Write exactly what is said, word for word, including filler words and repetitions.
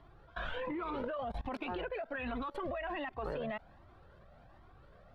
Los dos, porque quiero que los, los dos son buenos en la cocina.